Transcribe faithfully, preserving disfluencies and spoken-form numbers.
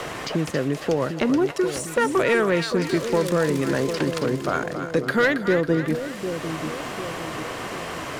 nineteen seventy-four, and went through several iterations before burning in nineteen twenty-five. The current building